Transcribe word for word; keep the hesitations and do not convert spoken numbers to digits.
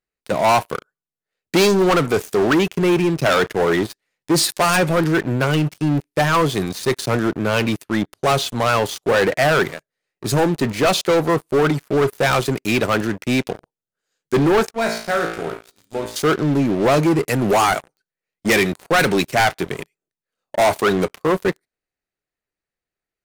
to offer. Being one of the three Canadian territories, this five hundred nineteen thousand six hundred ninety-three plus mile squared area is home to just over forty-four thousand eight hundred people. The Northwest Territories is most certainly rugged and wild, yet incredibly captivating, offering the perfect